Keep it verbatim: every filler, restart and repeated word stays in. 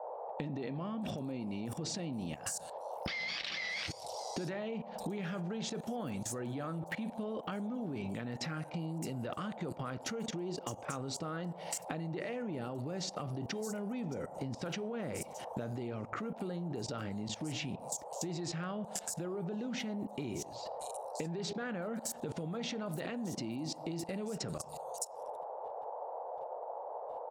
in the Imam Khomeini Hosseiniya. Today, we have reached a point where young people are moving and attacking in the occupied territories of Palestine and in the area west of the Jordan River in such a way that they are crippling the Zionist regime. This is how the revolution is. In this manner, the formation of the enmities is inevitable.